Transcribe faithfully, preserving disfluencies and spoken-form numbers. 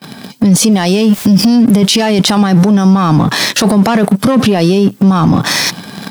în sinea ei, deci ea e cea mai bună mamă și o compară cu propria ei mamă.